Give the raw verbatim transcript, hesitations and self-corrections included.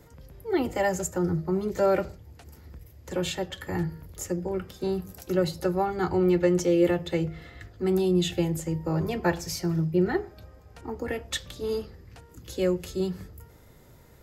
No i teraz został nam pomidor, troszeczkę cebulki. Ilość dowolna, u mnie będzie jej raczej mniej niż więcej, bo nie bardzo się lubimy. Ogóreczki, kiełki.